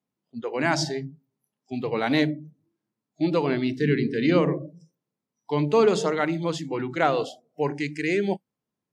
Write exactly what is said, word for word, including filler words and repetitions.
junto con A C E, junto con la N E P, junto con el Ministerio del Interior, con todos los organismos involucrados, porque creemos